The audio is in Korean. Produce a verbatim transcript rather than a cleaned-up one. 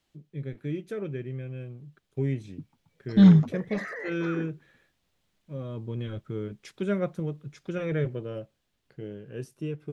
그러니까 그 일자로 내리면은 보이지. 그 응. 캠퍼스 어 뭐냐 그 축구장 같은 것 축구장이라기보다 그 에스디에프